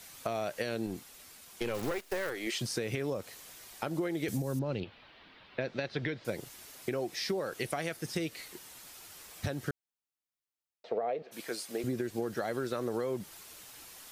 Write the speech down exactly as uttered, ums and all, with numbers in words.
Uh, and, you know, right there, you should say, hey, look, I'm going to get more money. That That's a good thing. You know, sure, if I have to take ten percent rides because maybe there's more drivers on the road,